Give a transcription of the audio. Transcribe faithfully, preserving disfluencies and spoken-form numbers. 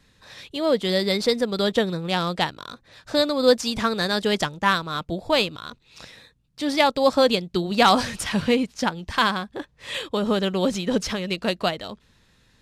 因为我觉得人生这么多正能量要干嘛？喝那么多鸡汤难道就会长大吗？不会嘛，就是要多喝点毒药才会长大。我我的逻辑都这样有点怪怪的哦。